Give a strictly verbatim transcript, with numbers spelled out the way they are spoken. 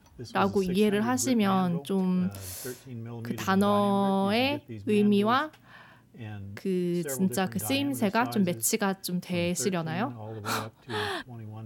라고 이해를 하시면 좀 그 단어의 의미와 그 진짜 그 쓰임새가 좀 매치가 좀 되시려나요?